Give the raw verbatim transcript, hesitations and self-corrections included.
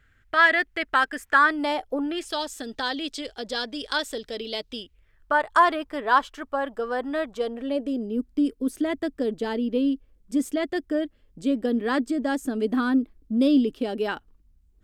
भारत ते पाकिस्तान ने उन्नी सौ संताली च अजादी हासल करी लैती, पर हर इक राश्ट्र पर गवर्नर जनरलें दी नियुक्ति उसलै तक्कर जारी रेही जिसलै तक्कर जे गणराज्य दा संविधान नेईं लिखेआ गेआ।